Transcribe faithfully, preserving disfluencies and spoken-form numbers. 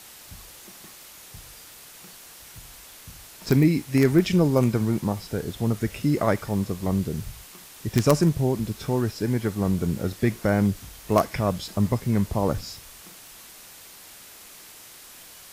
To me, the original London Routemaster is one of the key icons of London. It is as important to tourists' image of London as Big Ben, Black Cabs and Buckingham Palace.